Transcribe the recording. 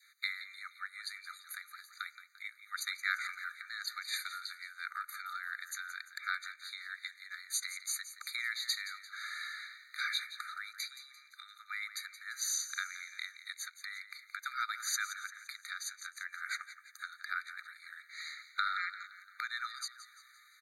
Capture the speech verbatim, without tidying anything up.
and you know, we're using the whole thing with, like, we're taking African American Myth, which, for those of you that aren't familiar, it's a pageant here in the United States that caters to, gosh, like preteen all the way to Miss. I mean, it, it's a big, but they'll have like seven hundred contestants at their national uh, pageant every year. Um, but it also